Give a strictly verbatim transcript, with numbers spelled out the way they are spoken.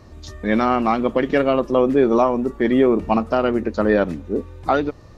ஏன்னா நாங்க படிக்கிற காலத்துல வந்து இதெல்லாம் வந்து பெரிய ஒரு பணக்கார வீட்டு கலையா இருந்தது. அதுக்கு